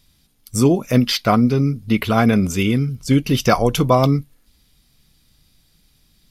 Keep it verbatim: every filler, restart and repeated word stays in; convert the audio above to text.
So entstanden die kleinen Seen südlich der Autobahn